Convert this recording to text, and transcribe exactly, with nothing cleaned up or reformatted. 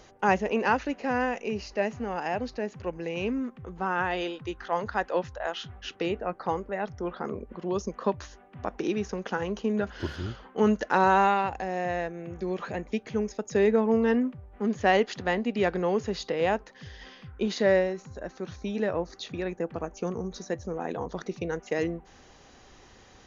Also in Afrika ist das noch ein ernstes Problem, weil die Krankheit oft erst spät erkannt wird durch einen großen Kopf bei Babys und Kleinkinder mhm. und auch ähm, durch Entwicklungsverzögerungen. Und selbst wenn die Diagnose steht, ist es für viele oft schwierig, die Operation umzusetzen, weil einfach die finanziellen